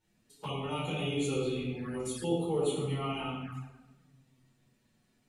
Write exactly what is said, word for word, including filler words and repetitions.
Oh, we're not going to use those anymore. It's full course from here on out.